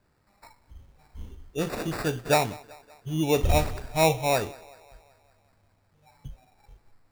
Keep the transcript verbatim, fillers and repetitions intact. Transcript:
If he could jump, he would ask how high.